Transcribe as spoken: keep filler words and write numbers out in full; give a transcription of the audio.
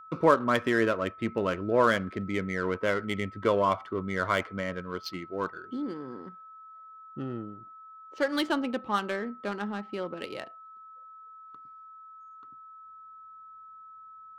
support my theory that like people like Lauren can be Ymir without needing to go off to Ymir High Command and receive orders. Hmm. Hmm. Certainly something to ponder. Don't know how I feel about it yet.